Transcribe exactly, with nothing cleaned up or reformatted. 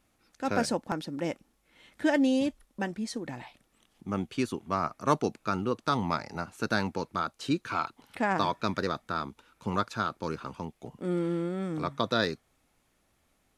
ก็ประสบความสำเร็จคืออันนี้มันพิสูจน์อะไรมันพิสูจน์ว่าระบบการเลือกตั้งใหม่นะแสดงบทบาทชี้ขาดต่อการปฏิบัติตามของรัฐชาติบริหารฮ่องกงแล้วก็ได้